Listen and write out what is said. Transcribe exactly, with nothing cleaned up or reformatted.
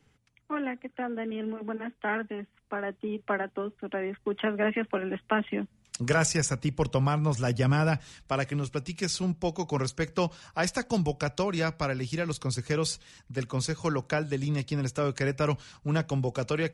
Hola, ¿qué tal, Daniel? Muy buenas tardes para ti y para todos tus radioescuchas. Gracias por el espacio. Gracias a ti por tomarnos la llamada para que nos platiques un poco con respecto a esta convocatoria para elegir a los consejeros del Consejo Local del I N E aquí en el estado de Querétaro, una convocatoria